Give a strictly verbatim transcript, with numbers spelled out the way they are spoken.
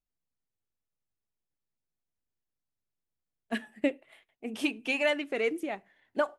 ¿Qué, qué gran diferencia? No,